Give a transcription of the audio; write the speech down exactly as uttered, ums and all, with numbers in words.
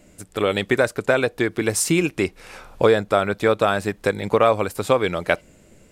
Niin pitäisikö tälle tyypille silti ojentaa nyt jotain sitten niin kuin rauhallista sovinnon kättä?